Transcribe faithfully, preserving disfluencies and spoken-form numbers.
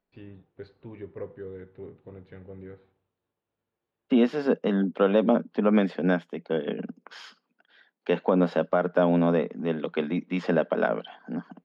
sí, pues tuyo propio de tu conexión con Dios. Sí, ese es el problema, tú lo mencionaste, que, que es cuando se aparta uno de, de lo que di- dice la palabra, ¿no?